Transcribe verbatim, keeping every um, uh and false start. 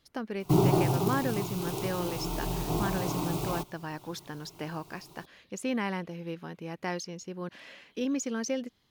Sitä on pyritty tekemään mahdollisimman teollista, mahdollisimman tuottavaa ja kustannustehokasta. Ja siinä eläinten hyvinvointi jää täysin sivuun. Ihmisillä on silti